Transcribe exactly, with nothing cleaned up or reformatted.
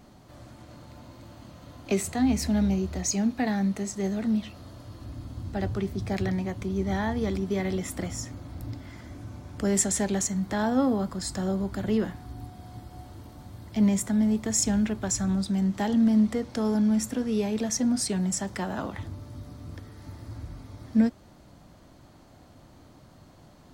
Esta es una meditación para antes de dormir, para purificar la negatividad y aliviar el estrés. Puedes hacerla sentado o acostado boca arriba. En esta meditación repasamos mentalmente todo nuestro día y las emociones a cada hora.